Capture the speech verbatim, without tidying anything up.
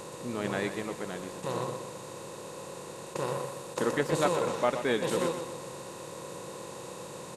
no hay nadie quien lo penalice. Creo que esa es la parte del choque.